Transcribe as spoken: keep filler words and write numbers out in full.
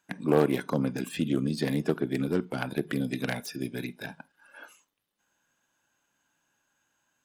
gloria come del Figlio unigenito che viene dal Padre, pieno di grazia e di verità.